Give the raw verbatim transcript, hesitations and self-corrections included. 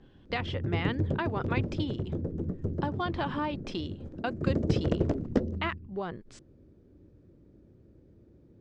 Dash it, man. I want my tea. I want a high tea. A good tea. At once.